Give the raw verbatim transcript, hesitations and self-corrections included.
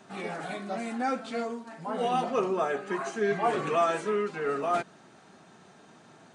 Yeah, ain't no joke. What will I fix it? Lies are dear lies.